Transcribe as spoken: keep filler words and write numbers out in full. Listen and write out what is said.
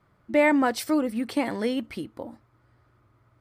bear much fruit if you can't lead people.